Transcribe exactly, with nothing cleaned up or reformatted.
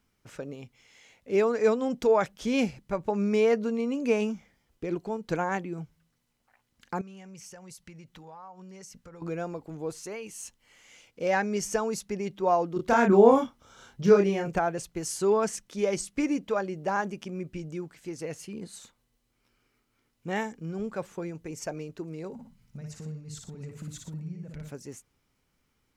Fanny, eu, eu não estou aqui para pôr medo em ninguém. Pelo contrário, a minha missão espiritual nesse programa com vocês é a missão espiritual do tarô, de orientar as pessoas, que é a espiritualidade que me pediu que fizesse isso. Né? Nunca foi um pensamento meu, mas foi uma escolha, eu fui escolhida para fazer